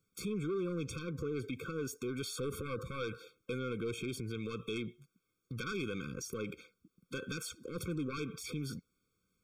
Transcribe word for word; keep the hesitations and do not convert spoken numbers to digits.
teams really only tag players because they're just so far apart in their negotiations and what they value them as. Like, that, that's ultimately why teams